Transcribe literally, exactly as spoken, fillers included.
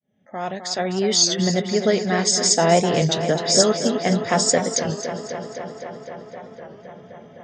Products are used to manipulate mass society into docility and passivity.